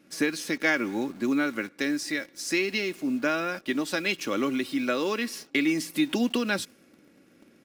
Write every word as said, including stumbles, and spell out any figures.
hacerse cargo de una advertencia seria y fundada que nos han hecho a los legisladores, el Instituto Nacional